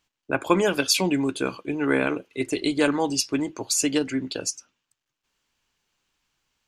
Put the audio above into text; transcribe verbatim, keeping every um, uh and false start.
La première version du moteur Unreal était également disponible pour Sega Dreamcast.